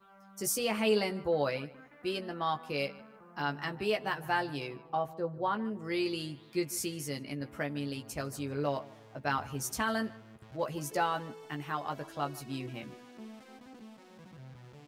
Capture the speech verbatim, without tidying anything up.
To see a Halen boy be in the market um, and be at that value after one really good season in the Premier League tells you a lot about his talent, what he's done, and how other clubs view him.